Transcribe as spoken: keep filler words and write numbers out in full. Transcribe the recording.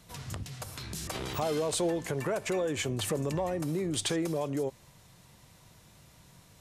Hi, Russell. Congratulations from the Nine News team on your